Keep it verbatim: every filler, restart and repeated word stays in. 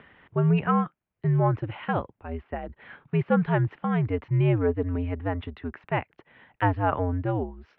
When we are in want of help, I said, we sometimes find it nearer than we had ventured to expect, at our own doors.